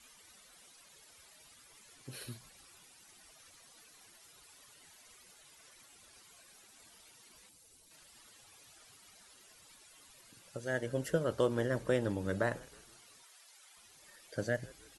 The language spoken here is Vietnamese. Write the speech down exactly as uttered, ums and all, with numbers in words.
Thật ra thì hôm trước là tôi mới làm quen được một người bạn. Thật ra thì